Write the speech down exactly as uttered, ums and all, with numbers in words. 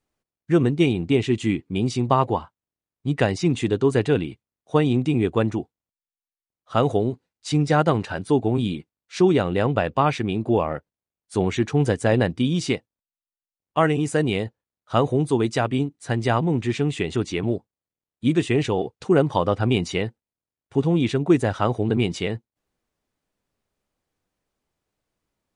热门电影、电视剧、明星八卦，你感兴趣的都在这里，欢迎订阅关注。韩红倾家荡产做公益，收养两百八十名孤儿，总是冲在灾难第一线。二零一三年，韩红作为嘉宾参加《梦之声》选秀节目，一个选手突然跑到她面前，扑通一声跪在韩红的面前。